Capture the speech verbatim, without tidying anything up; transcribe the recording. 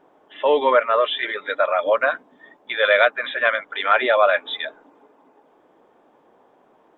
Fou governador civil de Tarragona i delegat d'ensenyament primari a València.